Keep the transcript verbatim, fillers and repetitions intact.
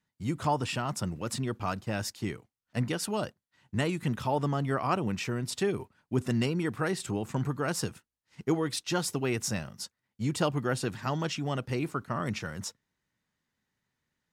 You call the shots on what's in your podcast queue. And guess what? Now you can call them on your auto insurance too with the Name Your Price tool from Progressive. It works just the way it sounds. You tell Progressive how much you want to pay for car insurance.